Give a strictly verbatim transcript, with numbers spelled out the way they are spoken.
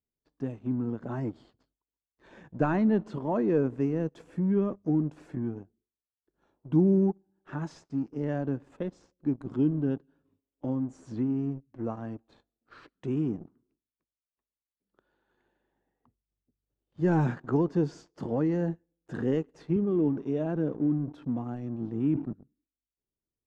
der Himmel reicht. Deine Treue währt für und für. Du hast die Erde fest gegründet und sie bleibt stehen. Ja, Gottes Treue trägt Himmel und Erde und mein Leben.